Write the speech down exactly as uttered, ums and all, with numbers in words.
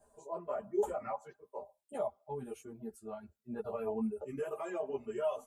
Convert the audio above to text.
Was an bei Julian, herzlich willkommen. Ja, auch wieder schön hier zu sein in der Dreierrunde. In der Dreierrunde, ja.